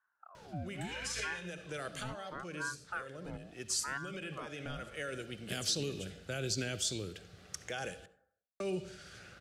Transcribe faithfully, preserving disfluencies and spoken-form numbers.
We understand that, that our power output is air limited. It's limited by the amount of air that we can get. Absolutely. That is an absolute. Got it. So